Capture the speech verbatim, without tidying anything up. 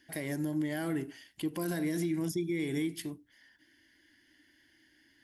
caídas no me abre. ¿Qué pasaría si uno sigue derecho?